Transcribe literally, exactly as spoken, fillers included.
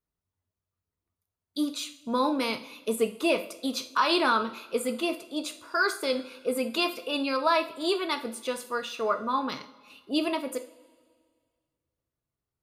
Each moment is a gift. Each item is a gift. Each person is a gift in your life, even if it's just for a short moment. Even if it's a